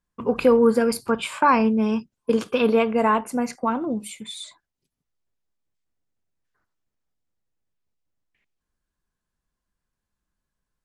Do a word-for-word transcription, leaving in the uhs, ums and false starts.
O que eu uso é o Spotify, né? Ele, tem- ele é grátis, mas com anúncios.